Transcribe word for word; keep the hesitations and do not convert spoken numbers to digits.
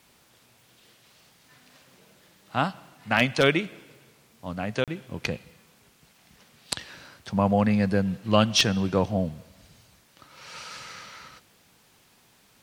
Huh? nine thirty? Oh, nine thirty? Okay. Tomorrow morning and then lunch and we go home.